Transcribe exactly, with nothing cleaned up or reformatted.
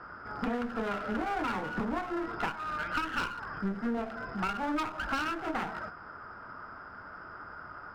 先生、令和を共にした母、娘、孫のさん世代。